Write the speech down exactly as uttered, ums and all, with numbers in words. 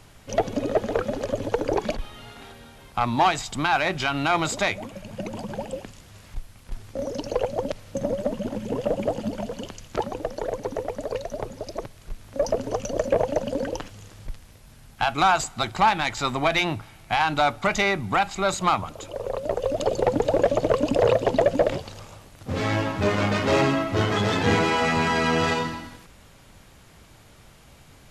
A moist marriage and no mistake. At last, the climax of the wedding and a pretty breathless moment.